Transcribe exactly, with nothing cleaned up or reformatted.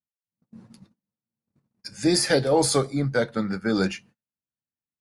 This had also impact on the village.